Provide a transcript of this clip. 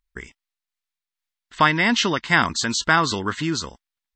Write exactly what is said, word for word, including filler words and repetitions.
Financial accounts and spousal refusal.